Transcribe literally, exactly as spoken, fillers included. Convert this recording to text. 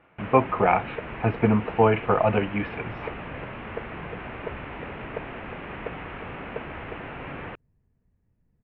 Bookgraph has been employed for other uses.